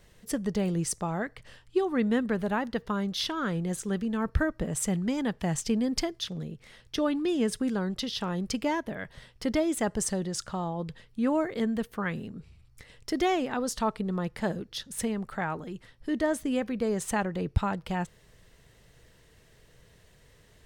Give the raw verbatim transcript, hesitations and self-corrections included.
of the Daily Spark, you'll remember that I've defined shine as living our purpose and manifesting intentionally. Join me as we learn to shine together. Today's episode is called You're in the Frame. Today, I was talking to my coach, Sam Crowley, who does the Every Day is Saturday podcast.